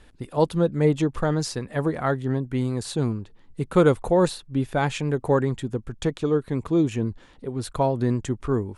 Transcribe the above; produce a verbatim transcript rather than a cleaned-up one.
the ultimate major premise in every argument being assumed. It could, of course, be fashioned according to the particular conclusion it was called in to prove.